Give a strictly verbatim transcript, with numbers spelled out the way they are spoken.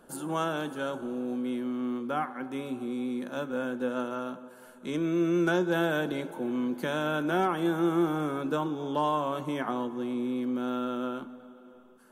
أزواجه من بعده أبدا إن ذلكم كان عند الله عظيما.